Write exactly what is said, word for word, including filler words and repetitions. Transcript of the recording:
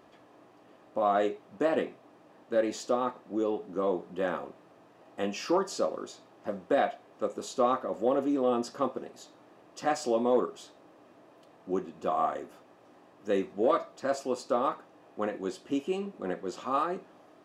by betting that a stock will go down. And short sellers have bet that the stock of one of Elon's companies, Tesla Motors, would dive. They bought Tesla stock when it was peaking, when it was high,